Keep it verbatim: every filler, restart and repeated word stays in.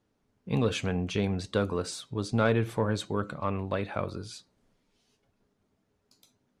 Englishman James Douglas was knighted for his work on lighthouses.